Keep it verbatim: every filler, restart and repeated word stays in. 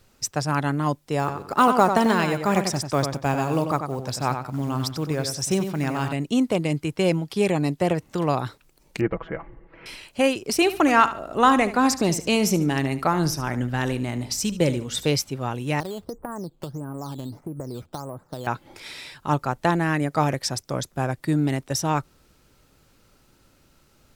Sitä saadaan nauttia. Alkaa, Alkaa tänään jo kahdeksastoista päivää lokakuuta saakka. Mulla on studiossa Sinfonialahden intendentti Teemu Kirjonen. Tervetuloa. Kiitoksia. Hei, Sinfonialahden kahdeskymmenesensimmäinen kansainvälinen Sibelius-festivaali järjestetään nyt tosiaan Lahden Sibelius-talossa ja alkaa tänään ja kahdeksastoista päivä kymmenettä saakka.